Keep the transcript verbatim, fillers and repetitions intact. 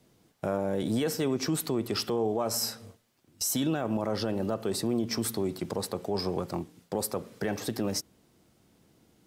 Если вы чувствуете, что у вас сильное обморожение, да, то есть вы не чувствуете просто кожу в этом, просто прям чувствительность